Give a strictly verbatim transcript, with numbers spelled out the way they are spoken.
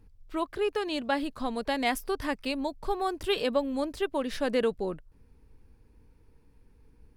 প্রকৃত নির্বাহী ক্ষমতা ন্যস্ত থাকে মুখ্যমন্ত্রী এবং মন্ত্রিপরিষদের ওপর।